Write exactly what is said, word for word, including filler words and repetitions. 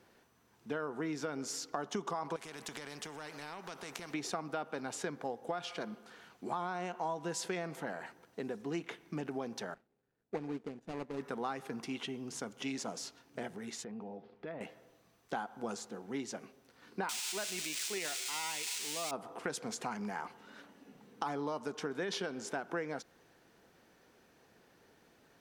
Their reasons are too complicated to get into right now, but they can be summed up in a simple question. Why all this fanfare in the bleak midwinter when we can celebrate the life and teachings of Jesus every single day? That was the reason. Now, let me be clear, I love Christmas time now. I love the traditions that bring us